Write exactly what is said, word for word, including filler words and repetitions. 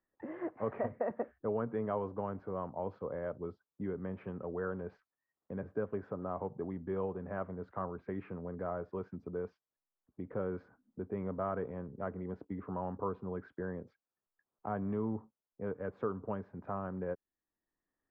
Okay. The one thing I was going to um, also add was you had mentioned awareness, and it's definitely something I hope that we build in having this conversation when guys listen to this, because the thing about it, and I can even speak from my own personal experience, I knew at certain points in time that